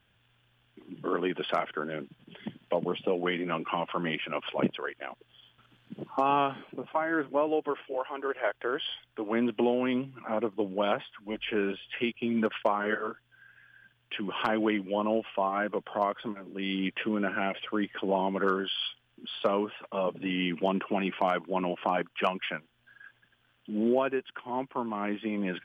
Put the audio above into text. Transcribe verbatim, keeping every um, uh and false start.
early this afternoon. But we're still waiting on confirmation of flights right now. Uh, the fire is well over four hundred hectares. The wind's blowing out of the west, which is taking the fire to Highway one oh five, approximately two and a half, three kilometers south of the one twenty-five, one oh five junction. What it's compromising is